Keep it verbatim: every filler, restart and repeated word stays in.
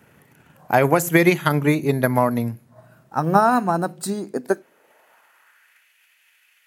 I was very hungry in the morning. Anga manapchi itak